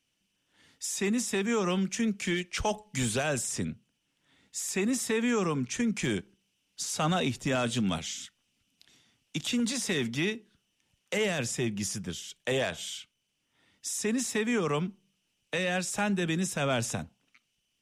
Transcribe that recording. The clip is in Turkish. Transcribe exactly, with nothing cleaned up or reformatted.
Seni seviyorum çünkü çok güzelsin. Seni seviyorum çünkü sana ihtiyacım var. İkinci sevgi eğer sevgisidir. Eğer. Seni seviyorum eğer sen de beni seversen.